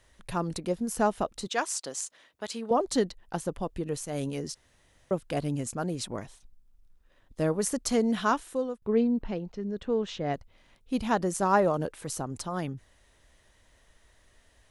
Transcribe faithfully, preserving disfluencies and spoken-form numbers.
come to give himself up to justice, but he wanted, as the popular saying is, of getting his money's worth. There was the tin half full of green paint in the tool shed. He'd had his eye on it for some time.